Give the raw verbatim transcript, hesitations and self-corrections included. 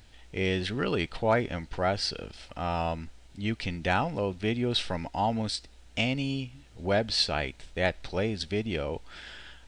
is really quite impressive. Um, you can download videos from almost any website that plays video.